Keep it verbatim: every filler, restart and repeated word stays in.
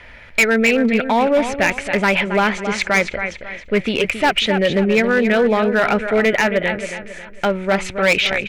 It remained in all respects as I have last described it, with the exception that the mirror no longer afforded evidence of respiration.